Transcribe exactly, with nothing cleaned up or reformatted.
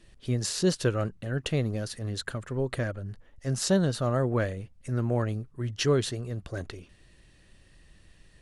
He insisted on entertaining us in his comfortable cabin, and sent us on our way in the morning rejoicing in plenty.